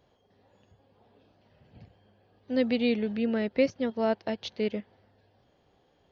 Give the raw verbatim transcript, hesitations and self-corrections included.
набери любимая песня влад а четыре